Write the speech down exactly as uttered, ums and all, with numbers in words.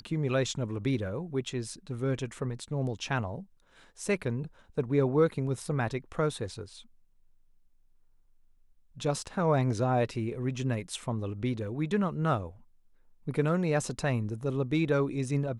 accumulation of libido, which is diverted from its normal channel. Second, that we are working with somatic processes. Just how anxiety originates from the libido, we do not know. We can only ascertain that the libido is in a